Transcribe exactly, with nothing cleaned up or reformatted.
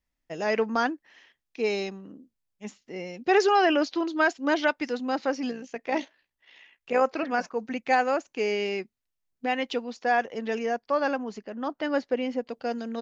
el Iron Man, que mm, este, pero es uno de los tunes más, más rápidos, más fáciles de sacar que otros más complicados que me han hecho gustar en realidad toda la música. No tengo experiencia tocando, no